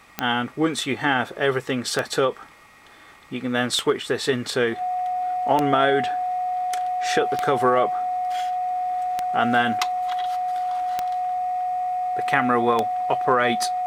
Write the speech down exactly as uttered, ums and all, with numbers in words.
And once you have everything set up, you can then switch this into on mode, shut the cover up, and then the camera will operate